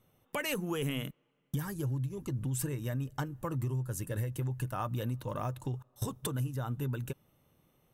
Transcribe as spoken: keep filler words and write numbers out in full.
पढ़े हुए हैं। यहाँ यहूदियों के दूसरे यानी अनपढ़ गिरोह का जिक्र है कि वो किताब यानी तौरात को खुद तो नहीं जानते बल्कि